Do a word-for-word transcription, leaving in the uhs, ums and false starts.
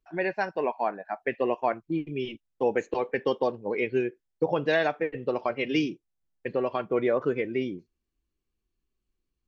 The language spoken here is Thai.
ไม่ได้สร้างตัวละครเลยครับเป็นตัวละครที่มีตัวเป็นตัวเป็นตัวตนของตัวเองคือทุกคนจะได้รับเป็นตัวละครเฮนรี่เป็นตัวละครตัวเดียวก็คือเฮนรี่